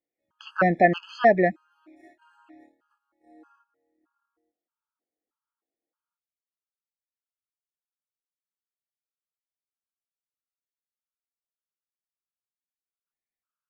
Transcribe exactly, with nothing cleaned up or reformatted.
C'est même pas négociable.